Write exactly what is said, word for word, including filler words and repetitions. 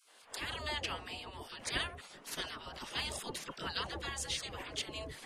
گرم جامعه مهاجر، خانواده‌های خود، فعالان ورزشی و همچنین